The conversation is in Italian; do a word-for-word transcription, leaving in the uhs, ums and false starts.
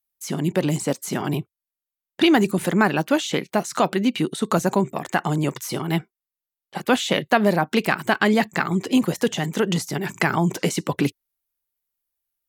per le inserzioni. Prima di confermare la tua scelta, scopri di più su cosa comporta ogni opzione. La tua scelta verrà applicata agli account in questo centro gestione account e si può cliccare